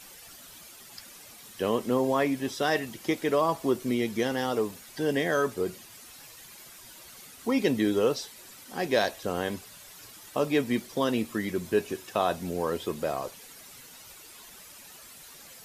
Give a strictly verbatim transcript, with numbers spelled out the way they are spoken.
Don't know why you decided to kick it off with me again out of thin air, but we can do this. I got time. I'll give you plenty for you to bitch at Todd Morris about.